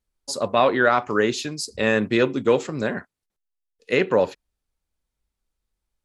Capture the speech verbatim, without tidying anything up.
about your operations and be able to go from there. April.